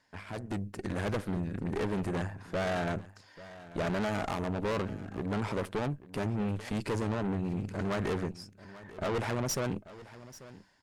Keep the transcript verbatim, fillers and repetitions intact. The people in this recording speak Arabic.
احدد الهدف من, من الايفنت ده. ف يعني انا على مدار اللي انا حضرتهم كان في كذا نوع من انواع الايفنتس. اول حاجه مثلا